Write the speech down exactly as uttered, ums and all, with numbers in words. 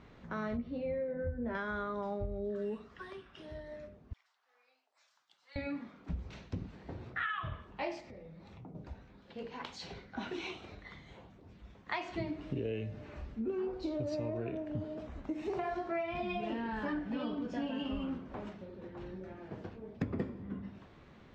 I'm here now. Two. Ow! Ice cream. Okay, catch. Okay. Ice cream. Yay. Let's celebrate. Celebrate. Yeah. Something. No,